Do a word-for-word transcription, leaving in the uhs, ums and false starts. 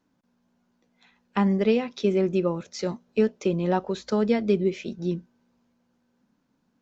Andrea chiese il divorzio e ottenne la custodia dei due figli.